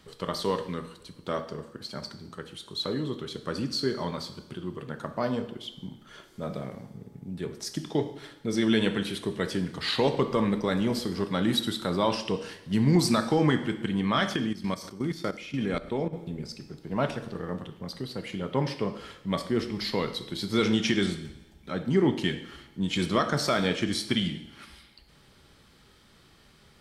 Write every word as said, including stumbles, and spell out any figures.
второсортных депутатов Христианско-демократического союза, то есть оппозиции, а у нас идет предвыборная кампания, то есть надо делать скидку на заявление политического противника, шепотом наклонился к журналисту и сказал, что ему знакомые предприниматели из Москвы сообщили о том, немецкие предприниматели, которые работают в Москве, сообщили о том, что в Москве ждут Шольца. То есть это даже не через одни руки, не через два касания, а через три.